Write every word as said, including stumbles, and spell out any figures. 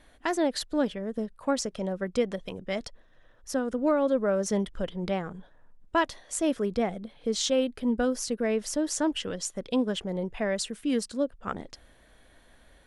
As an exploiter, the Corsican overdid the thing a bit, so the world arose and put him down. But, safely dead, his shade can boast a grave so sumptuous that Englishmen in Paris refuse to look upon it.